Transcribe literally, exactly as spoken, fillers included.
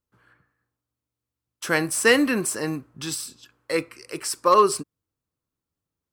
transcendence and just e- expose